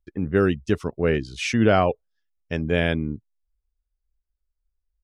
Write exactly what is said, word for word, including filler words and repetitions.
in very different ways. A shootout, and then